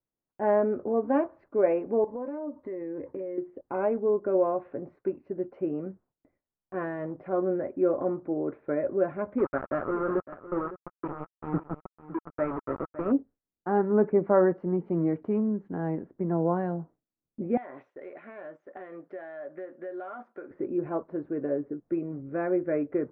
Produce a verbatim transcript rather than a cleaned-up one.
Um, well, that's great. Well, what I'll do is I will go off and speak to the team and tell them that you're on board for it. We're happy about that. We were looking availability. I'm looking forward to meeting your teams now. It's been a while. Yes, it has. And uh, the, the last books that you helped us with us have been very, very good,